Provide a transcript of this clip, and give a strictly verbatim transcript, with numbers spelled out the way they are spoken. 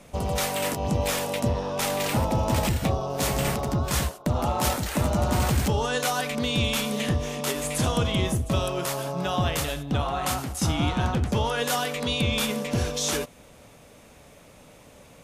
Boy like me is told he is both nine and ninety, and a boy like me